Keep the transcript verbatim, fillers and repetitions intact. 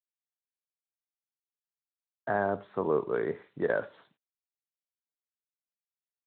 Absolutely. Yes.